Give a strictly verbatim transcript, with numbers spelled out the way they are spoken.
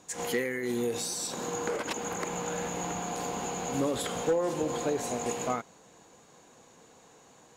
scariest, most horrible place I could find.